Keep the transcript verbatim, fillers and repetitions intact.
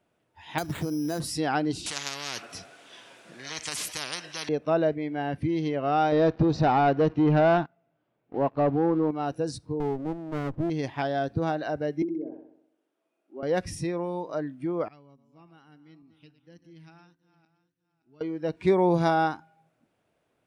حبس النفس عن الشهوات لتستعد لطلب ما فيه غاية سعادتها وقبول ما تزكو مما فيه حياتها الأبدية، ويكسر الجوع والظمأ من حدتها، ويذكرها